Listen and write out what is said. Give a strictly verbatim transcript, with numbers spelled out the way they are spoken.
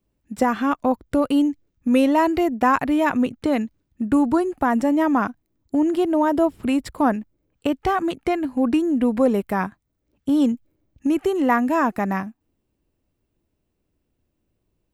ᱡᱟᱦᱟᱸ ᱚᱠᱛᱚ ᱤᱧ ᱢᱮᱞᱟᱱ ᱨᱮ ᱫᱟᱜ ᱨᱮᱭᱟᱜ ᱢᱤᱫᱴᱟᱝ ᱰᱩᱵᱟᱹᱧ ᱯᱟᱸᱡᱟ ᱧᱟᱢᱟ ᱩᱱᱜᱮ ᱱᱚᱶᱟ ᱫᱚ ᱯᱷᱨᱤᱡᱽ ᱠᱷᱚᱱ ᱮᱴᱟᱜ ᱢᱤᱫᱴᱟᱝ ᱦᱩᱰᱤᱧ ᱰᱩᱵᱟᱹ ᱞᱮᱠᱟ ᱾ ᱤᱧ ᱱᱤᱛᱤᱧ ᱞᱟᱸᱜᱟ ᱟᱠᱟᱱᱟ ᱾